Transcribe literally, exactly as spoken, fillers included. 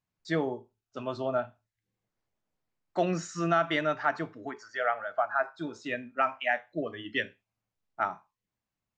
就怎么说呢？公司那边呢，他就不会直接让人发，他就先让 A I 过了一遍啊。